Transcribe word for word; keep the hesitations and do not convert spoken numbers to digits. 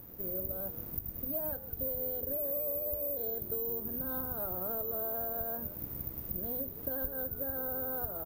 Пила, як череду гнала, не сказала.